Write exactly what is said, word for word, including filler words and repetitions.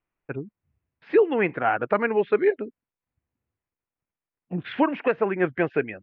Se ele não entrar, eu também não vou saber. Se formos com essa linha de pensamento,